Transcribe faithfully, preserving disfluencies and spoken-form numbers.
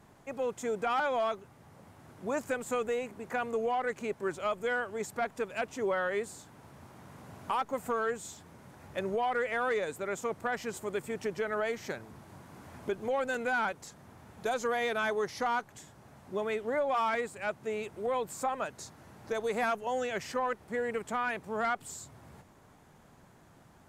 able to dialogue with them so they become the water keepers of their respective estuaries, aquifers, and water areas that are so precious for the future generation. But more than that, Desiree and I were shocked when we realized at the World Summit that we have only a short period of time, perhaps